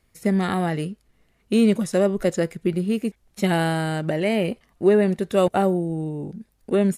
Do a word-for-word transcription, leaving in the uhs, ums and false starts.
Sema awali, hii ni kwa sababu katika kipindi hiki cha balee, wewe mtoto au, au wewe